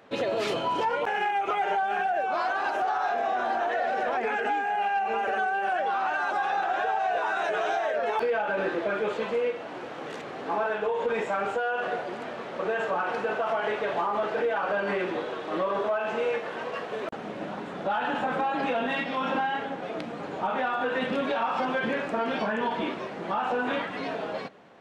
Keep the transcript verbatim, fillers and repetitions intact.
पंचोशी जी हमारे लोकप्रिय सांसद प्रदेश भारतीय जनता पार्टी के महामंत्री आदरणीय मनोहर ऊंटवाल जी, राज्य सरकार की अनेक योजनाएं अभी आपने देखी होगी। आप संगठित श्रमिक भाइयों की महासंगठित